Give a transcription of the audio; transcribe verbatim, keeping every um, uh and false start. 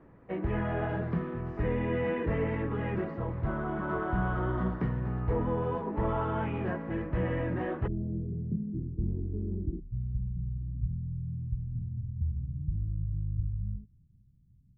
Seigneur, célébrez le sang saint. Pour moi, il a fait des merveilles.